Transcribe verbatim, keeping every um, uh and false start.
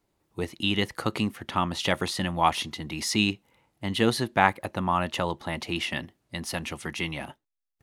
with Edith cooking for Thomas Jefferson in Washington, D C, and Joseph back at the Monticello plantation in Central Virginia.